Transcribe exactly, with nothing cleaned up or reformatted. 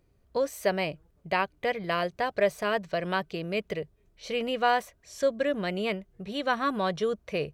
उस समय, डाक्टर लालता प्रसाद वर्मा के मित्र, श्रीनिवास सुब्र मनियन भी वहाँ मौजूद थे